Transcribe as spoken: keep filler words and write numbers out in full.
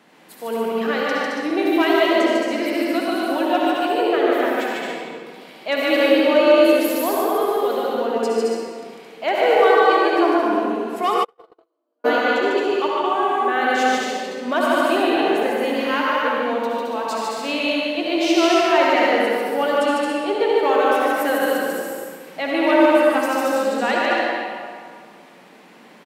Falling behind, we may find that it is because of hold up of any manufacturing. Every employee is responsible for the quality. Everyone in the company, from the line to the upper management, must realize that they have an important part to play in ensuring high levels of quality in their products and services. Everyone has customers to delight.